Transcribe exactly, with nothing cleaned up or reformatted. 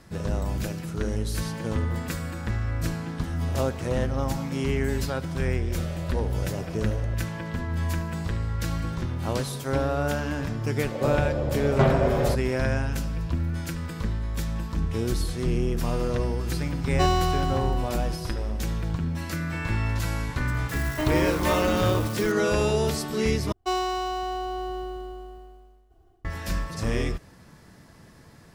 Down in Frisco, oh, ten long years I paid for what I built. I was trying to get back to Louisiana, to see my rose and get to know my son. Give my love to Rose, please. Take